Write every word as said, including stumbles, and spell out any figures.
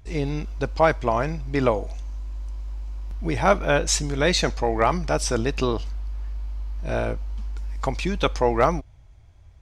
in the pipeline below. We have a simulation program. That's a little uh, computer program